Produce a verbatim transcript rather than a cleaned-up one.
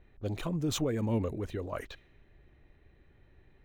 Then come this way a moment with your light.